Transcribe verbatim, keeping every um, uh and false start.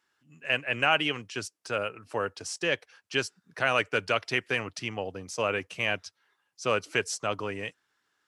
and and not even just to, for it to stick, just kind of like the duct tape thing with T-molding, so that it can't, so it fits snugly